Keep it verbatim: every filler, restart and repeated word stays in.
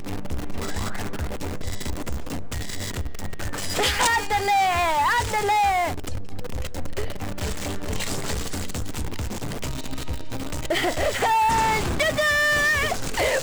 Ándale, ándale.